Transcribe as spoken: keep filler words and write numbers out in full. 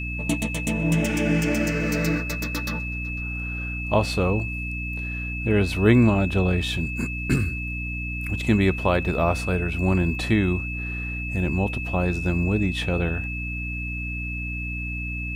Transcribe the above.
Also, there is ring modulation, which can be applied to the oscillators one and two, and it multiplies them with each other